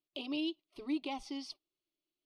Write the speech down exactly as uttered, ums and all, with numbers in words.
Amy, three guesses